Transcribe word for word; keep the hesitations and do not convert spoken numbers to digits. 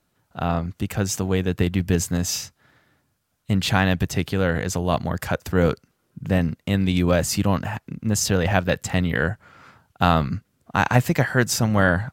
um, because the way that they do business in China in particular is a lot more cutthroat than in the U S. You don't necessarily have that tenure. Um, I, I think I heard somewhere,